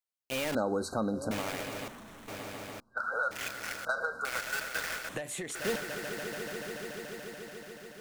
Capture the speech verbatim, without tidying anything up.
Anna was coming to mind. That's your